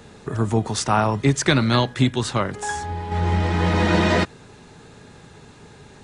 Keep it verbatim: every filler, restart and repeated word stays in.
her vocal style. It's gonna melt people's hearts.